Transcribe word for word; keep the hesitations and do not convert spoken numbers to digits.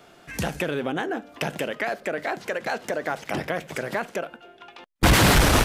Cáscara de banana. Cáscara, cáscara, cáscara, cáscara, cáscara, cáscara, cáscara.